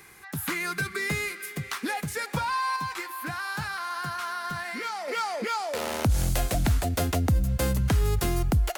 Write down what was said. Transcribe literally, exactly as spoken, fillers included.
Feel the beat, let your body fly. Go, go, go.